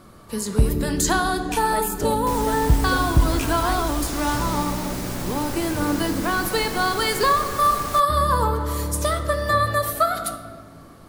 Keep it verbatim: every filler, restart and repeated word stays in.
Cause we've been taught that's knowing how it goes wrong. Walking on the grounds we've always known.